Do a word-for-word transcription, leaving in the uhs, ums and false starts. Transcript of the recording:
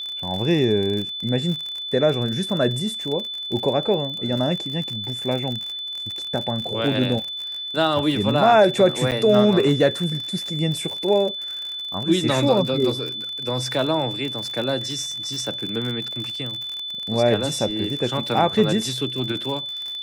Genre, en vrai, euh, imagine, t'es là, genre, juste on a dix, tu vois, au corps à corps, hein, et il y en a un qui vient qui te bouffe la jambe, qui, qui tape un croc Ouais. dedans. Non, Ça oui, fait voilà. mal, tu vois, tu Ouais, non, tombes non. et il y a tout, tout ce qui vient sur toi. En vrai, Oui, c'est non, chaud dans, un dans, dans, peu. ce dans ce cas-là, en vrai, dans ce cas-là, dix, dix, ça peut même être compliqué. hein. Dans ce Ouais, cas-là, dix, ça peut c'est vite être. franchement, t'en Ah, Après, t'en as dix, dix autour de toi.